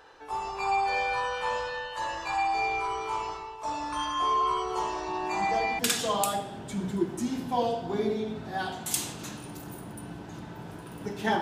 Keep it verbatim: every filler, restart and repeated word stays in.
Decide to do a default weighting at the camera.